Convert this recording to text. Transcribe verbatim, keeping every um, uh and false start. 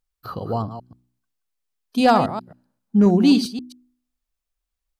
渴望。第二，努力